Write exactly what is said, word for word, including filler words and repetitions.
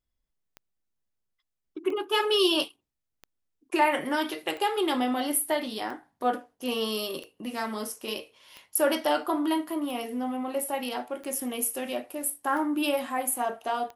Yo creo que a mí, claro, no, yo creo que a mí no me molestaría porque, digamos que, sobre todo con Blancanieves no me molestaría porque es una historia que es tan vieja y se ha adaptado